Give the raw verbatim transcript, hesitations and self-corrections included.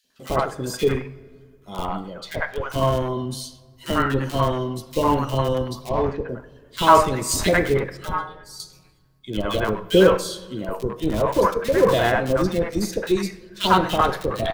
approximately, um, you know, Techwood homes, Herndon homes, Bone homes, all these different housing and segregated projects, you know, that were built, you know, for, you know, of course, they were bad, you know, these, these, these housing projects were bad.